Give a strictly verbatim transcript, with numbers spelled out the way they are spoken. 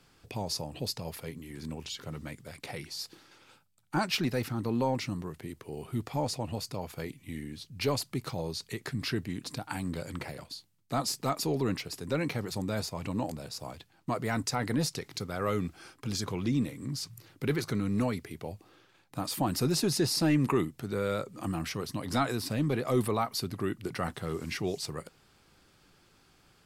pass on hostile fake news in order to kind of make their case. Actually, they found a large number of people who pass on hostile fake news just because it contributes to anger and chaos. That's that's all they're interested in. They don't care if it's on their side or not on their side. It might be antagonistic to their own political leanings, but if it's going to annoy people, that's fine. So this was this same group. The, I mean, I'm sure it's not exactly the same, but it overlaps with the group that Draco and Schwarzer wrote.